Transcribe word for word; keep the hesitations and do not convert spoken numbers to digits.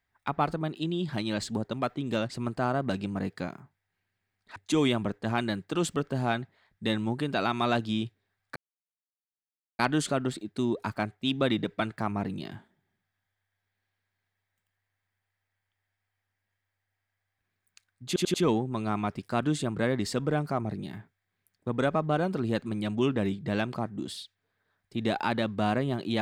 Apartemen ini hanyalah sebuah tempat tinggal sementara bagi mereka. Joe yang bertahan dan terus bertahan, dan mungkin tak lama lagi kardus-kardus itu akan tiba di depan kamarnya. Joe mengamati kardus yang berada di seberang kamarnya. Beberapa barang terlihat menyembul dari dalam kardus. Tidak ada barang yang ia